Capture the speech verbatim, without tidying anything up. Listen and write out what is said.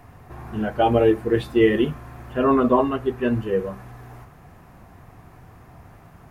Nella camera dei forestieri c'era una donna che piangeva.